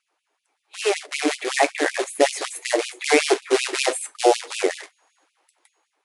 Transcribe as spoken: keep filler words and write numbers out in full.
He has been the director of Central Studies during the previous school year.